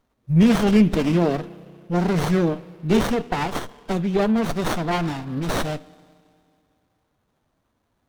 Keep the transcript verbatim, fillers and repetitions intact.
Més a l'interior, la regió deixa pas a biomes de sabana més sec.